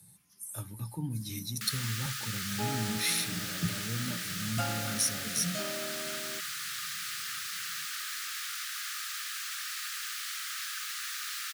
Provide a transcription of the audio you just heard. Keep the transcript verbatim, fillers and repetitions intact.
avuga ko mu gihe gito bakoranye n'uyu mushinga babona inyungu y'ahazaza